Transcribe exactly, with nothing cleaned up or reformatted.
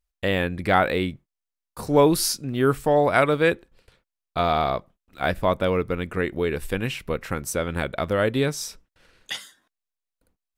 and got a close near fall out of it. Uh, I thought that would have been a great way to finish, but Trent Seven had other ideas.